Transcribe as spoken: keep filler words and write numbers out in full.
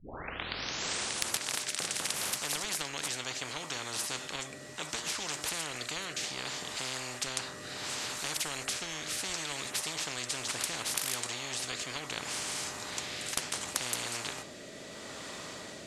And the reason I'm not using a vacuum hold down is that I'm a bit short of power in the garage here, and uh, I have to run two fairly long extension leads into the house to be able to use the vacuum hold down. And